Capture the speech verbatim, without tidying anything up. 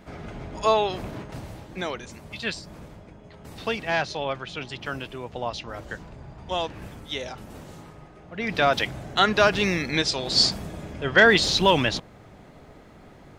Oh, no, it isn't. He's just a complete asshole ever since he turned into a Velociraptor. Well, yeah. What are you dodging? I'm dodging missiles. They're very slow missiles.